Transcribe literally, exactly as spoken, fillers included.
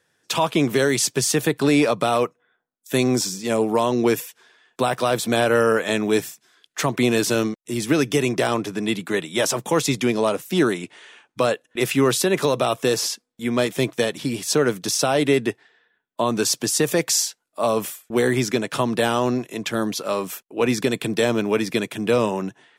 talking very specifically about things, you know, wrong with Black Lives Matter and with Trumpianism. He's really getting down to the nitty gritty. Yes, of course, he's doing a lot of theory, but if you were cynical about this, you might think that he sort of decided on the specifics of where he's going to come down in terms of what he's going to condemn and what he's going to condone.